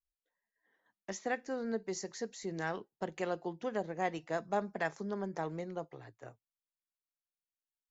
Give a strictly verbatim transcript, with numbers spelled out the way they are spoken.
Es tracta d'una peça excepcional perquè la cultura argàrica va emprar fonamentalment la plata.